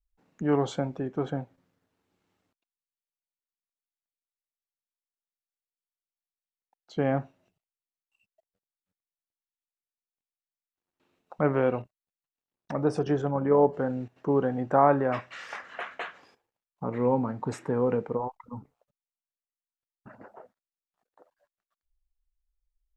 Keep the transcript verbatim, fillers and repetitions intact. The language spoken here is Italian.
Io l'ho sentito, sì. Sì, eh. È vero. Adesso ci sono gli Open pure in Italia, a Roma, in queste ore proprio.